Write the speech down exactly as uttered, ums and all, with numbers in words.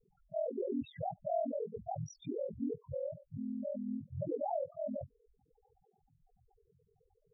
where we strap on over the past to our vehicle and put it out on it.